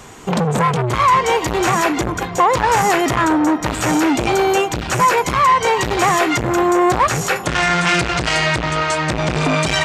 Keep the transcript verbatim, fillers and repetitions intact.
सरकार हिला दूं, ओ राम कसम दिल्ली सरकार हिला दूं।